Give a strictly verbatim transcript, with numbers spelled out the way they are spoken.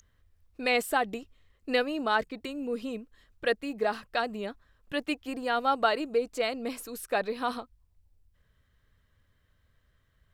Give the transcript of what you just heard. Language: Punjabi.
ਮੈਂ ਸਾਡੀ ਨਵੀਂ ਮਾਰਕੀਟਿੰਗ ਮੁਹਿੰਮ ਪ੍ਰਤੀ ਗ੍ਰਾਹਕਾਂ ਦੀਆਂ ਪ੍ਰਤੀਕੀਰਿਆਵਾਂ ਬਾਰੇ ਬੇਚੈਨ ਮਹਿਸੂਸ ਕਰ ਰਿਹਾ ਹਾਂ।